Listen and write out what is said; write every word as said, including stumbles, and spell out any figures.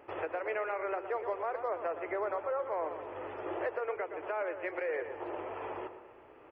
Se termina una relación con Marcos, así que bueno, pero como, esto nunca se sabe, siempre